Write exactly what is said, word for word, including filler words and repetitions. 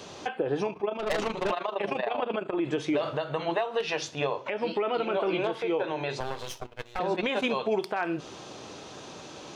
És un problema de, és un problema de, és un problema de mentalització. De, de, de model de gestió. És un problema de mentalització. I no, i no afecta només a les escombraries. El més important